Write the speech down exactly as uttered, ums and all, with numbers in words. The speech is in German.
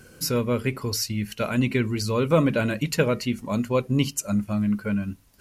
Server rekursiv, da einige Resolver mit einer iterativen Antwort nichts anfangen können.